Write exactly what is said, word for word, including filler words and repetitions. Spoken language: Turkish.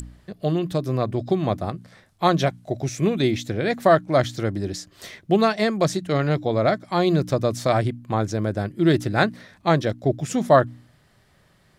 Onun tadına dokunmadan ancak kokusunu değiştirerek farklılaştırabiliriz. Buna en basit örnek olarak aynı tada sahip malzemeden üretilen ancak kokusu farklı